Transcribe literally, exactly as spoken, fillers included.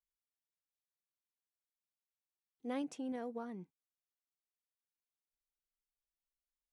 nineteen oh one.